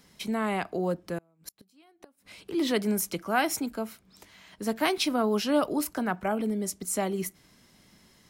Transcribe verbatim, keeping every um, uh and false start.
начиная от студентов или же одиннадцатиклассников, заканчивая уже узконаправленными специалистами.